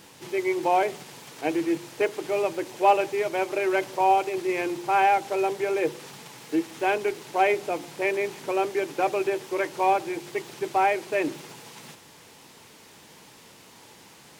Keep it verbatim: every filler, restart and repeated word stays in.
Singing voice, and it is typical of the quality of every record in the entire Columbia list. The standard price of ten-inch Columbia double-disc records is sixty-five cents.